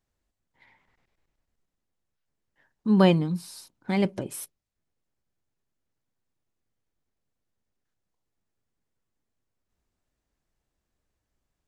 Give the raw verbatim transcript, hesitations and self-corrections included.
Bueno, dale pues.